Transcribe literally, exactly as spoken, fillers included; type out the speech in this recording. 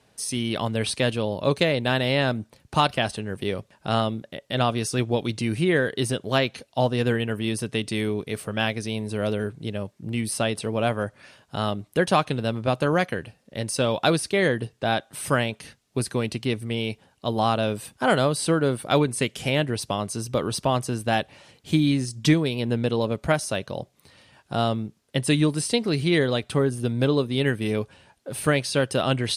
see on their schedule, okay, nine a.m. podcast interview. Um, and obviously what we do here isn't like all the other interviews that they do if for magazines or other, you know, news sites or whatever. Um, they're talking to them about their record. And so I was scared that Frank was going to give me a lot of, I don't know, sort of, I wouldn't say canned responses, but responses that he's doing in the middle of a press cycle. Um, and so you'll distinctly hear, like towards the middle of the interview, Frank start to under,